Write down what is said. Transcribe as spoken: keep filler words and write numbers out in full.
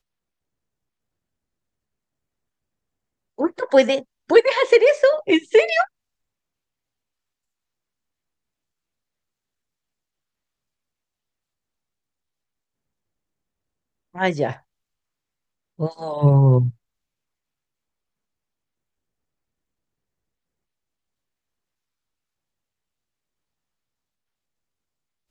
Uy, ¿tú puedes, puedes hacer eso? ¿En serio? Ah, ya. Oh,